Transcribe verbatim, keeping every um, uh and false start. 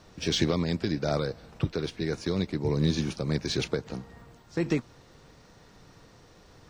successivamente di dare tutte le spiegazioni che i bolognesi giustamente si aspettano. Senti.